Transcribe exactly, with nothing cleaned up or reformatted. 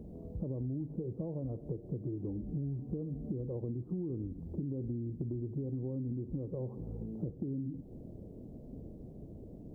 Aber Muße ist auch ein Aspekt der Bildung. Muße gehört auch in die Schulen. Kinder, die gebildet werden wollen, die müssen das auch verstehen.